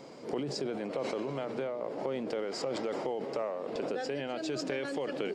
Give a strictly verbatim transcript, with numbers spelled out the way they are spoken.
polițiile din toată lumea de a cointeresa și de a coopta cetățenii în aceste eforturi.